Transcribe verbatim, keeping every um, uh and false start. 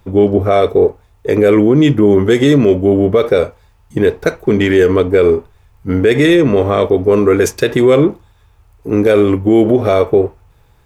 goobu haako e ngal woni dow mbege mo goobu baka ina takkondiri e maggal mbege mo haako gonɗo les tatiwal ngal goobu haako